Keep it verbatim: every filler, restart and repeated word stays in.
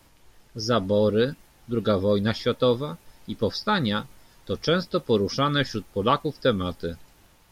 Zabory, druga wojna światowa i powstania to często poruszane wśród Polaków tematy.